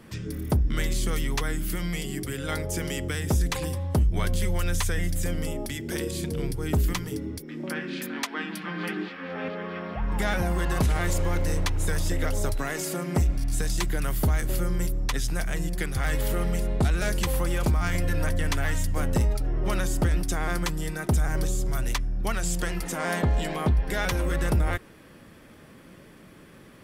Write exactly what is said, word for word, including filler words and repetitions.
Make sure you wait for me, you belong to me basically. What you wanna say to me? Be patient and wait for me. Be patient and wait for me. Girl with a nice body, said she got surprise for me. Said she gonna fight for me. It's nothing you can hide from me. I like you for your mind and not your nice body. Wanna spend time and you know time is money. Wanna spend time, you my girl with a nice